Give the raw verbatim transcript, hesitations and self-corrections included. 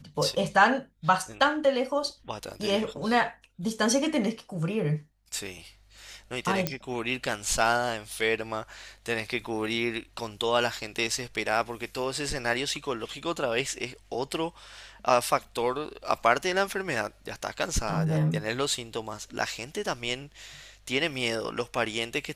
Tipo, Sí, están en- bastante lejos bastante y es lejos. una distancia que tenés que cubrir. Sí. No, y tenés que Ay, cubrir cansada, enferma, tenés que cubrir con toda la gente desesperada, porque todo ese escenario psicológico otra vez es otro ah, factor, aparte de la enfermedad, ya estás cansada, ya también. tienes los síntomas. La gente también tiene miedo, los parientes que